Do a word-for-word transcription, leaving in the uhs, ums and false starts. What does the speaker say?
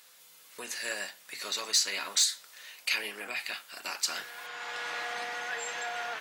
with her, because obviously I was carrying Rebecca at that time.